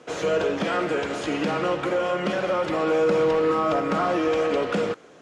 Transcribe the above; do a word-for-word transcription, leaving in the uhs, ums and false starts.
Ser el diante, si ya no creo en mierdas, no le debo nada a nadie. Lo que